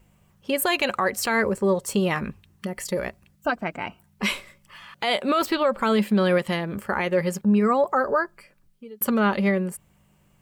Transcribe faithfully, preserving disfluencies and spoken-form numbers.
He's like an art star with a little T M next to it. Fuck that guy. Most people are probably familiar with him for either his mural artwork. He did some of that here in the